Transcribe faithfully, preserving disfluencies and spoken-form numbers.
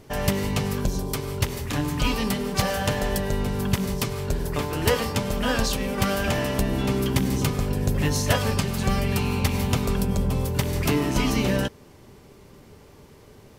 And even in times of political nursery rhymes, this effort to dream is easier.